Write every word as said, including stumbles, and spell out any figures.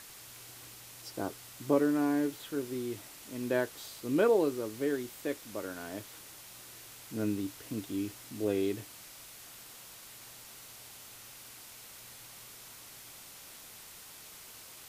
It's got butter knives for the index. The middle is a very thick butter knife. And then the pinky blade.